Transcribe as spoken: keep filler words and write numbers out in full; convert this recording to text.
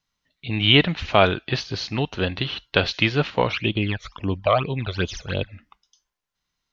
In jedem Fall ist es notwendig, dass diese Vorschläge jetzt global umgesetzt werden.